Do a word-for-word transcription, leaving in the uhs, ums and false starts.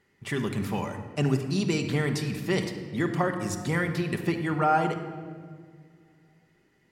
you're looking for. And with eBay Guaranteed Fit, your part is guaranteed to fit your ride